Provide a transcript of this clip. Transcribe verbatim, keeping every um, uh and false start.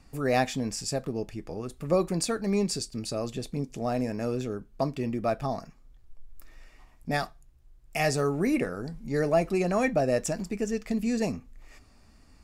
Reaction in susceptible people is provoked when certain immune system cells just beneath the lining of the nose are bumped into by pollen. Now, as a reader, you're likely annoyed by that sentence because it's confusing.